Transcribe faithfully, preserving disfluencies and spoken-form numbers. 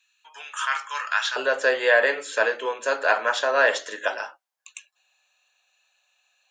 Punk hardcore asaldatzailearen zaletuontzat arnasa da Estrikala.